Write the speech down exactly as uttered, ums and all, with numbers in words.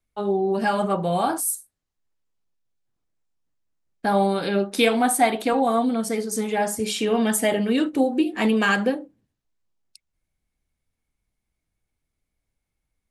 o Hell of a Boss. Então, eu, que é uma série que eu amo, não sei se você já assistiu, é uma série no YouTube, animada.